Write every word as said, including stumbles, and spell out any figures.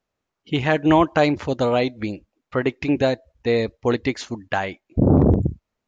He had no time for the right wing, predicting that their politics would die.